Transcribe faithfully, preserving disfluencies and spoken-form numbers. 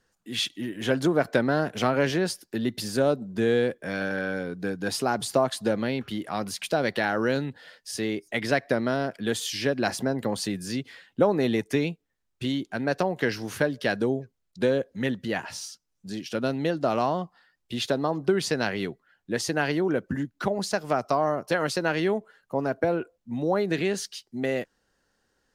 je, je le dis ouvertement, j'enregistre l'épisode de, euh, de, de Slab Stocks demain, puis en discutant avec Aaron, c'est exactement le sujet de la semaine qu'on s'est dit. Là, on est l'été, puis admettons que je vous fais le cadeau de mille dollars. Je te donne mille dollars, puis je te demande deux scénarios. Le scénario le plus conservateur, tu sais, un scénario qu'on appelle moins de risque, mais